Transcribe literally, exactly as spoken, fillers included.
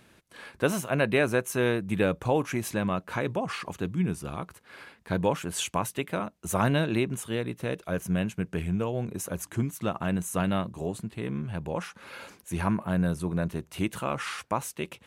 Das ist einer der Sätze, die der Poetry Slammer Kai Bosch auf der Bühne sagt. Kai Bosch ist Spastiker. Seine Lebensrealität als Mensch mit Behinderung ist als Künstler eines seiner großen Themen. Herr Bosch, Sie haben eine sogenannte Tetraspastik.